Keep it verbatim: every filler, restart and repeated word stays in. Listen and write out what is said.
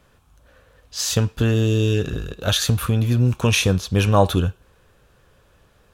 sempre, acho que sempre fui um indivíduo muito consciente, mesmo na altura.